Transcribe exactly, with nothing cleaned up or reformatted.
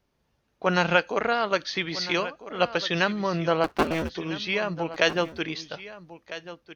Quan es recorre a l'exhibició, l'apassionant món de la paleontologia embolcalla el turista.